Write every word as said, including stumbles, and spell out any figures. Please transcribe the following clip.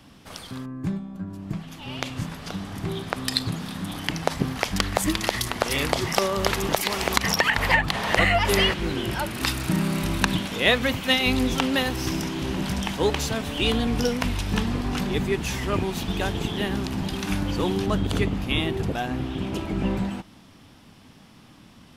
Everything's a mess, folks are feeling blue. If your troubles got you down so much you can't abide,